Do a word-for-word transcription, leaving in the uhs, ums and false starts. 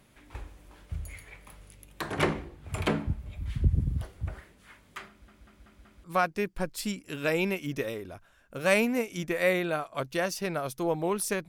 Var det parti rene idealer. Rene idealer og jazzhænder og store målsætninger.